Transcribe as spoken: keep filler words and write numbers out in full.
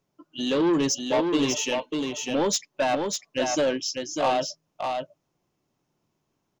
low risk low risk population, population, most P A P most P A P results are results are